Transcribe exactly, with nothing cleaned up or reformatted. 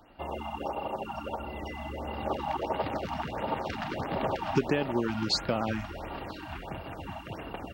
The dead were in the sky.